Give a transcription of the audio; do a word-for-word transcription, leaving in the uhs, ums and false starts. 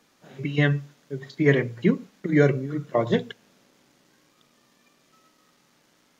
I B M WebSphere M Q to your Mule project.